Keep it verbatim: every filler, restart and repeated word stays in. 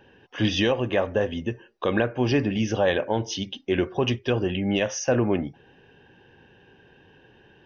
Plusieurs regardent David comme l'apogée de l'Israël antique et le producteur des Lumières salomoniques.